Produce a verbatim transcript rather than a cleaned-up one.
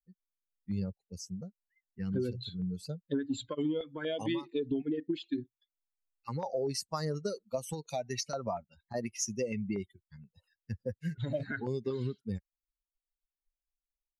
Dünya Kupası'nda. Yanlış evet. hatırlamıyorsam. Evet, İspanya bayağı ama, bir e, domine etmişti. Ama o İspanya'da da Gasol kardeşler vardı. Her ikisi de N B A kökenli. Onu da unutmayalım.